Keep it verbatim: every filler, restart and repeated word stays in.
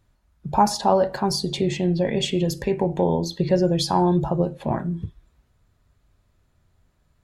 Apostolic constitutions are issued as papal bulls because of their solemn public form.